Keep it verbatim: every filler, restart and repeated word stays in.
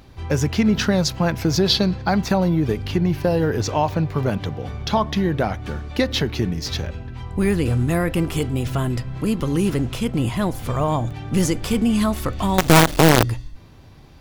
As a kidney transplant physician, I'm telling you that kidney failure is often preventable. Talk to your doctor. Get your kidneys checked. We're the American Kidney Fund. We believe in kidney health for all. Visit kidney health for all dot org.